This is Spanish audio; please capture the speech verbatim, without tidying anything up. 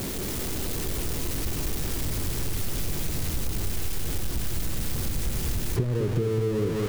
Claro que